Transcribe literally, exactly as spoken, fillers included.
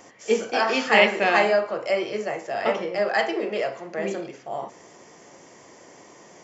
It's, it is high, higher quality and it is nicer. Okay. And, and I think we made a comparison we, before.